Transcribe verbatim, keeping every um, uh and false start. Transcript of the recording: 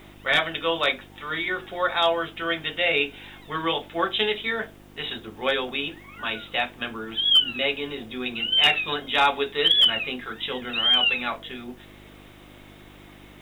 We're having to go like three or four hours during the day. We're real fortunate here. This is the Royal We. My staff member Megan is doing an excellent job with this, and I think her children are helping out too.